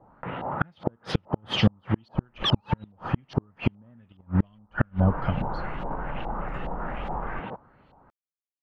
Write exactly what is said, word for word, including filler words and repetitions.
Aspects of Bostrom's research concern the future of humanity and long-term outcomes.